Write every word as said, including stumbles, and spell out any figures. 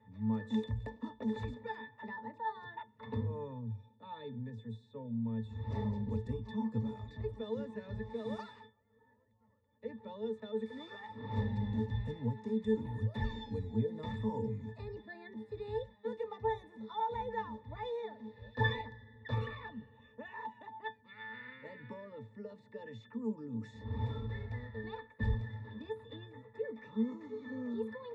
much. She's back! I got my phone. Oh, I miss her so much. What they talk about? Hey, fellas, how's it going? Hey, fellas, how's it going? And what they do when we're not home. Any plans today? Look at my plans. It's all laid out right here. Bam! Bam! That ball of fluff's got a screw loose. Max, this is Duke. He's going